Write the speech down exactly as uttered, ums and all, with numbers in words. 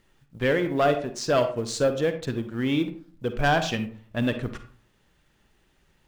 Very life itself was subject to the greed, the passion, and the caprice